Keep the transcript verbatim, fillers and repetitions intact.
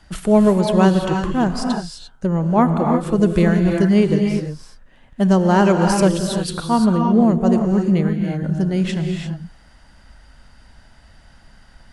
The former was rather depressed than remarkable for the bearing of the natives, and the latter was such as was commonly worn by the ordinary men of the nation.